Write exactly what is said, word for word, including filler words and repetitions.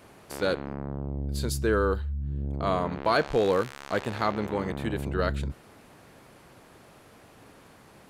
that since they're um, bipolar, I can have them going in two different directions.